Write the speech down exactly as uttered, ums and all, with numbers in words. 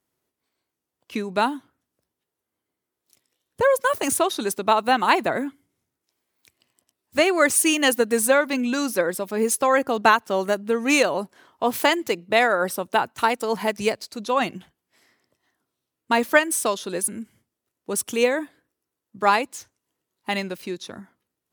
Cuba. There was nothing socialist about them either. They were seen as the deserving losers of a historical battle that the real, authentic bearers of that title had yet to join. My friend's socialism was clear, bright, and in the future.